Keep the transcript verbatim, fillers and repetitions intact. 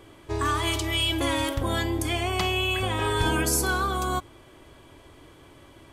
I dream that one day our soul